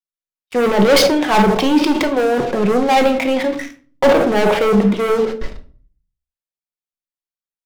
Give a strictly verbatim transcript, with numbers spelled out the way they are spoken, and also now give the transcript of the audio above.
Journalisten hebben tiisdeitemoarn een rûnleiding kregen op het melkveebedriuw.